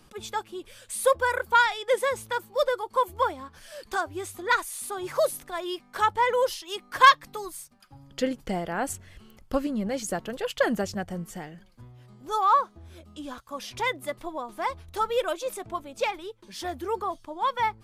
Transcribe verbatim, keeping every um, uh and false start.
kupić taki super fajny zestaw młodego kowboja. Tam jest lasso i chustka i kapelusz i kaktus. Czyli teraz powinieneś zacząć oszczędzać na ten cel. No, i jak oszczędzę połowę, to mi rodzice powiedzieli, że drugą połowę